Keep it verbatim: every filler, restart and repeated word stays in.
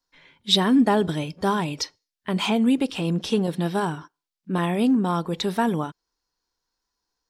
Jeanne d'Albret died, and Henry became King of Navarre, marrying Margaret of Valois.